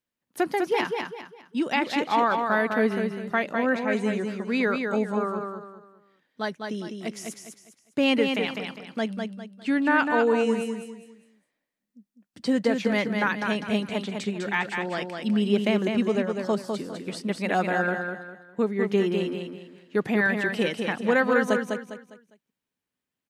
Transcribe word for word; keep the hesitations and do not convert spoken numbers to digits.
Sometimes, Sometimes yeah. yeah. You actually, you actually are, are prioritizing, prioritizing, prioritizing your career, career over, like, like the ex- expanded, expanded family. family. Like, like, like, you're not, not always to the detriment, to the detriment not, not paying, paying attention, attention to your actual, like, like immediate family, family, people that are close, close to you, like your significant other, other, whoever you're dating, dating your parents, your kids, your kids yeah. whatever, whatever is like, like